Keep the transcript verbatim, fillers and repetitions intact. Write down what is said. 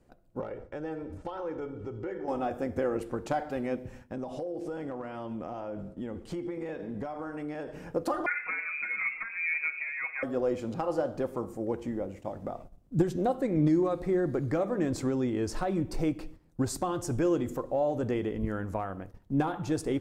Right. And then finally, the, the big one, I think, there is protecting it and the whole thing around, uh, you know, keeping it and governing it. Let's talk about regulations. How does that differ for what you guys are talking about? There's nothing new up here, but governance really is how you take responsibility for all the data in your environment, not just a